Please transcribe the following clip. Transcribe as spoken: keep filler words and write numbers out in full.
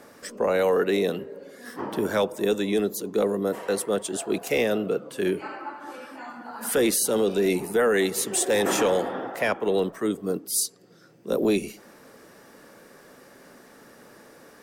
priority and to help the other units of government as much as we can, but to face some of the very substantial capital improvements that we